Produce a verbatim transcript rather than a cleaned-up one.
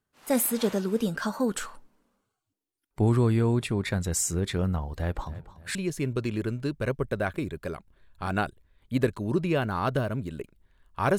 在死者的颅顶靠后处。不若幽就站在死者脑袋旁。என்பதிலிருந்து பெறப்பட்டதாக இருக்கலாம், ஆனால் இதற்கு உறுதியான ஆதாரம் இல்லை.